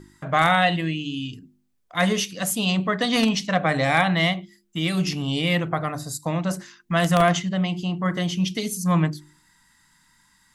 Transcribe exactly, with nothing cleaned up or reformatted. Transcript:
trabalho e a gente, assim, é importante a gente trabalhar, né? Ter o dinheiro, pagar nossas contas, mas eu acho também que é importante a gente ter esses momentos